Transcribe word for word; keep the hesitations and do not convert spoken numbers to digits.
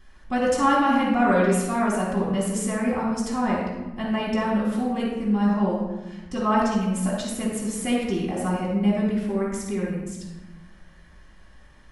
By the time I had burrowed as far as I thought necessary, I was tired, and lay down at full length in my hole, delighting in such a sense of safety as I had never before experienced.